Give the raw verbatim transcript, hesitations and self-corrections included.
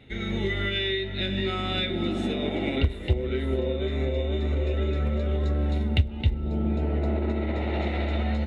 You were eight and I was only forty-one.